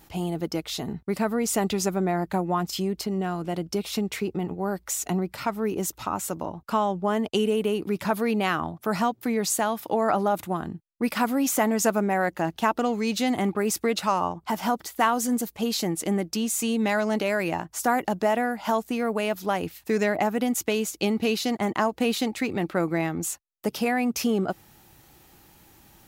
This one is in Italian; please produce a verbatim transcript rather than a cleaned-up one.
pain of addiction. Recovery Centers of America wants you to know that addiction treatment works and recovery is possible. Call one eight eight eight recovery now for help for yourself or a loved one. Recovery Centers of America, Capital Region, and Bracebridge Hall have helped thousands of patients in the D C, Maryland area start a better, healthier way of life through their evidence-based inpatient and outpatient treatment programs. The caring team of